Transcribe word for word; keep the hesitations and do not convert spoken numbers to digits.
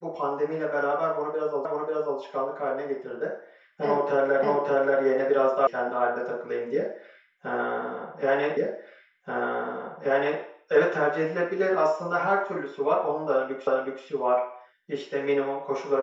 bu pandemiyle beraber bunu biraz bunu biraz alışkanlık haline getirdi. Ben evet. oteller evet. oteller yerine biraz daha kendi halinde takılayım diye. Ee, yani e, yani evet tercih edilebilir. Aslında her türlüsü var. Onun da lüks, lüksü var. İşte minimum koşulları